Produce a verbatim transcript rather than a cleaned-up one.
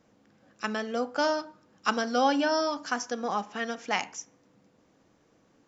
I'm a local I'm a loyal customer of Panaflex